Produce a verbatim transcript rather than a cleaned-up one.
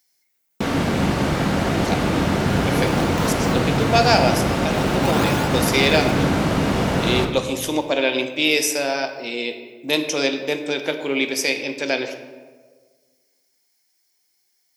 Perfecto. Entonces, lo que tú pagabas a los cupones, considerando eh, los insumos para la limpieza, eh, dentro, del, dentro del cálculo del I P C, entre la energía